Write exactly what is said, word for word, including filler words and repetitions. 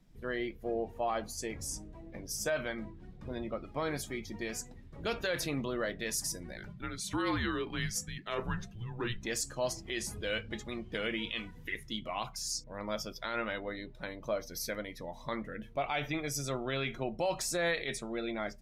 three, four, five, six, and seven. And then you've got the bonus feature disc. You've got thirteen Blu-ray discs in there. In Australia, at least, the average Blu-ray disc cost is th between thirty and fifty bucks. Or unless it's anime where you're paying close to seventy to a hundred. But I think this is a really cool box set. It's a really nice